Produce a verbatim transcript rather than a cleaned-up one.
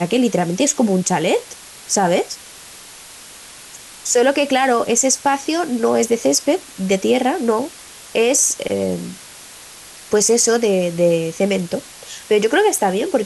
que literalmente es como un chalet, ¿sabes? Solo que claro, ese espacio no es de césped, de tierra, no, es eh, pues eso de, de cemento. Pero yo creo que está bien porque